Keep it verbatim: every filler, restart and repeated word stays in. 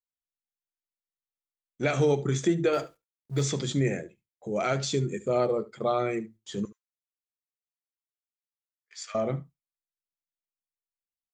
لا هو برستيج ده قصته شنو يعني؟ هو اكشن، اثاره، كرايم، شنو؟ اثاره.